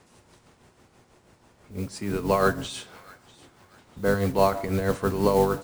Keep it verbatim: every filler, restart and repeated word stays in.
You can see the large bearing block in there for the lower.